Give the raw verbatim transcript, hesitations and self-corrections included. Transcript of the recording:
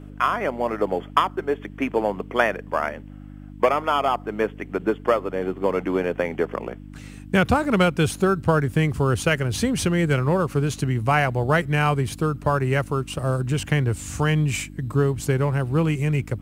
I am one of the most optimistic people on the planet, Brian, but I'm not optimistic that this president is going to do anything differently. Now, talking about this third-party thing for a second, it seems to me that in order for this to be viable, right now these third-party efforts are just kind of fringe groups. They don't have really any capacity.